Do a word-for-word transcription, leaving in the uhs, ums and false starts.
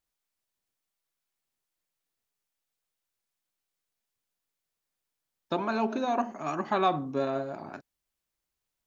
طب ما لو كده اروح اروح العب